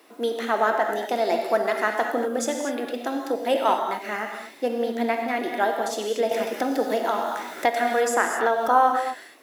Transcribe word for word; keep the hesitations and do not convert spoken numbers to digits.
มีภาวะแบบนี้กันหลายๆคนนะคะแต่คุณนุชไม่ใช่คนเดียวที่ต้องถูกให้ออกนะคะยังมีพนักงานอีกร้อยกว่าชีวิตเลยค่ะที่ต้องถูกให้ออกแต่ทางบริษัทเราก็